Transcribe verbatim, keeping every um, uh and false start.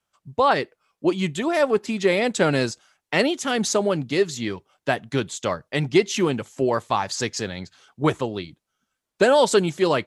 But what you do have with T J Antone is anytime someone gives you that good start and gets you into four, five, six innings with a lead, then all of a sudden you feel like,